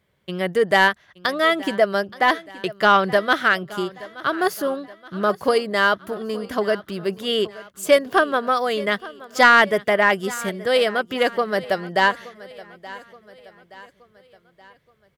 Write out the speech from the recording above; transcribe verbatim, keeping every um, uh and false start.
ꯑꯗꯨꯗ ꯑꯉꯥꯡꯒꯤꯗꯃꯛꯇ ꯑꯦꯀꯥꯎꯟꯠ ꯑꯃ ꯍꯥꯡꯈꯤ ꯑꯃꯁꯨꯡ ꯃꯈꯣꯏꯅ ꯄꯨꯛꯅꯤꯡ ꯊꯧꯒꯠꯄꯤꯕꯒꯤ ꯁꯦꯟꯐꯝ ꯑꯃ ꯑꯣꯏꯅ ꯆꯥꯗ ꯇꯔꯥꯒꯤ ꯁꯦꯟꯗꯣꯏ ꯑꯃ ꯄꯤꯔꯛꯄ ꯃꯇꯝꯗ